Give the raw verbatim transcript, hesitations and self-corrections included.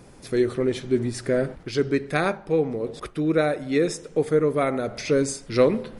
swojej ochrony środowiska, żeby ta pomoc, która jest oferowana przez rząd,